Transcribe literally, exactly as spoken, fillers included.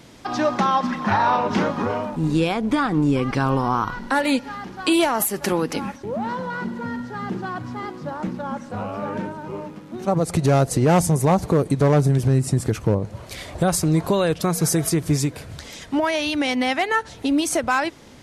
Jedan je Galois. Ali i ja se trudim. Šabatski đaci, ja sam Zlatko i dolazim iz medicinske škole. Ja sam Nikola i član sam sekcije fizike. Moje ime je Nevena i mi se bavimo